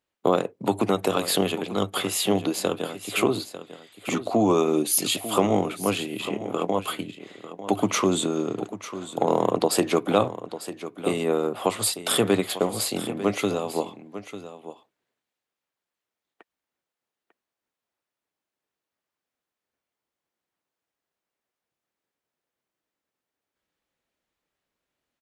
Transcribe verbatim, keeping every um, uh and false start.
Ouais, beaucoup d'interactions et j'avais l'impression de servir à quelque chose. Du coup, heu, c'est j'ai vraiment moi j'ai j'ai vraiment appris beaucoup de choses, heu, en dans ces jobs-là et heu, franchement, c'est une très belle expérience, c'est une bonne chose à avoir.